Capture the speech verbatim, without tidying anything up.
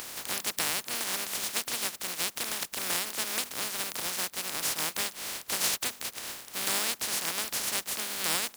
großartigen Ensemble das Stück neu zusammenzusetzen, neu